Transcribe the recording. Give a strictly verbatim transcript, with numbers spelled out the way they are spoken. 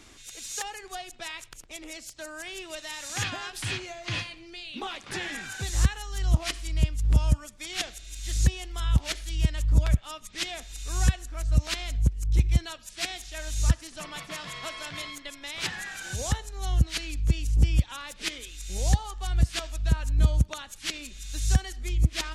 It started way back in history with that Rob and me. Mike D. Then had a little horsey named Paul Revere. Just me and my horsey and a quart of beer. We're riding across the land, kicking up sand. Sheriff's boxes on my tail cause I'm in demand. One lonely beastie I be. All by myself without nobody. The sun is beating down